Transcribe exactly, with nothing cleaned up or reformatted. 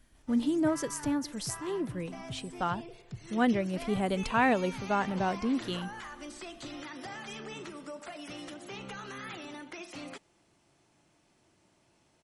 When he knows it stands for slavery, she thought, wondering if he had entirely forgotten about Dinky.